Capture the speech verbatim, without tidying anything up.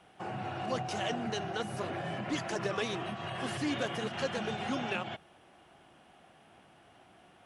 وكأن النصر بقدمين، أصيبت القدم اليمنى.